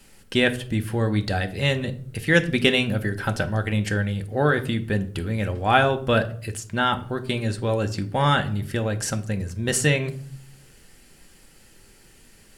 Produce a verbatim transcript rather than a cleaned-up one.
gift before we dive in. If you're at the beginning of your content marketing journey, or if you've been doing it a while, but it's not working as well as you want and you feel like something is missing,